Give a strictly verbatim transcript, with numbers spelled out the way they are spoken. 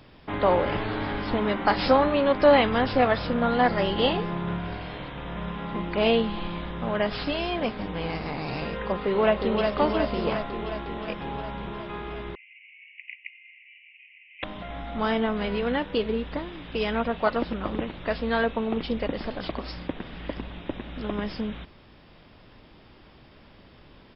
Se me pasó un minuto de más y a ver si no la regué. Ok, ahora sí, déjenme configurar aquí mis cosas y ya. Bueno, me dio una piedrita que ya no recuerdo su nombre. Casi no le pongo mucho interés a las cosas. No es un...